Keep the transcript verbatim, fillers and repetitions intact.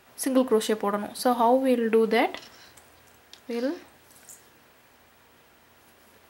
single crochet போடணும். So how we'll do that? We'll